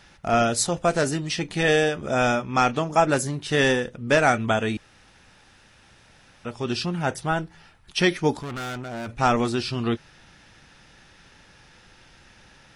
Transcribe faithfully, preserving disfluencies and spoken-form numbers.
صحبت از این میشه که مردم قبل از این که برن برای خودشون حتما چک بکنن پروازشون رو